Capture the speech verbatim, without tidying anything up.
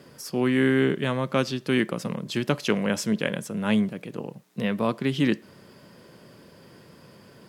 そういう山火事というかその住宅地を燃やすみたいなやつはないんだけど、ね、バークリーヒル